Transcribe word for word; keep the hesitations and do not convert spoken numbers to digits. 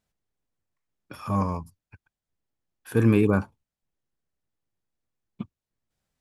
اه. فيلم ايه بقى؟